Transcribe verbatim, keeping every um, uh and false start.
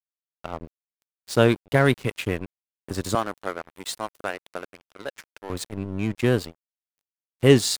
Um, so Gary Kitchen is a designer and programmer who started out developing electric toys in New Jersey. His